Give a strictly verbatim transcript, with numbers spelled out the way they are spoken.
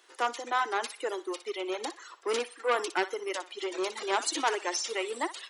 tantana na andrika eran-doam-pirenena ho ny filohan'ny antenimieram-pirenena ny antso ny malagasy irahina